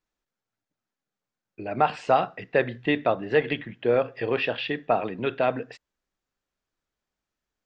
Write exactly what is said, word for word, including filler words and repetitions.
La Marsa est habitée par des agriculteurs et recherchée par les notables.